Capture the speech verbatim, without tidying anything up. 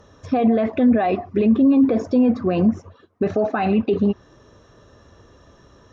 head left and right, blinking and testing its wings before finally taking